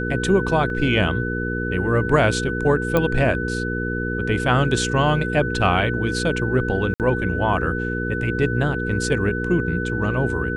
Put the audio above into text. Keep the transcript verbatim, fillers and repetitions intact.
At two o'clock p m, they were abreast of Port Phillip Heads, but they found a strong ebb tide with such a ripple and broken water that they did not consider it prudent to run over it.